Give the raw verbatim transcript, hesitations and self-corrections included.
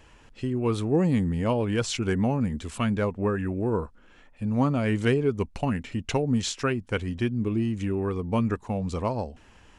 He was worrying me all yesterday morning to find out where you were, and when I evaded the point, he told me straight that he didn't believe you were the Bundercombes at all.